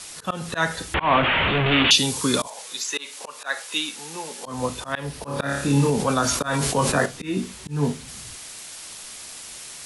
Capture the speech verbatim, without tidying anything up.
contact us in Haitian Creole. You say contactez-nous one more time. Contactez-nous one last time. Contactez-nous.